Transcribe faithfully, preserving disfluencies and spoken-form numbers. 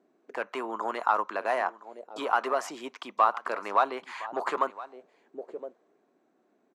करते उन्होंने आरोप लगाया कि आदिवासी हित की बात करने वाले मुख्यमंत्री मुख्यमंत्री